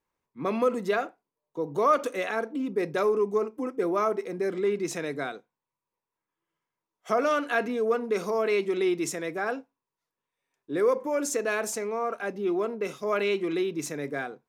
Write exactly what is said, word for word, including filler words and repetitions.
Mamadou Dia ko goto e ardiɓe dawrugol ɓurɓe wawde e nder leydi Sénégal. Holon adi wonde hoorejo leydi Sénégal? Léopold Sédar Senghor adi wonde hoorejo leydi Sénégal.